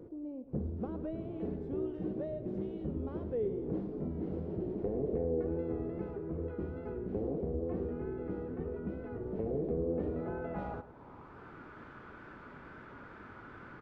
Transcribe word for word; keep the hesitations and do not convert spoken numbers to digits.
My baby, true little baby, she's my baby.